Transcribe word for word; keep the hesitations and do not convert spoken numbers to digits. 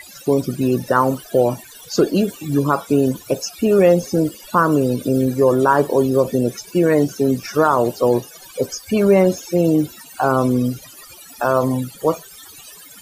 going to be a downpour. So if you have been experiencing famine in your life, or you have been experiencing drought, or experiencing um um what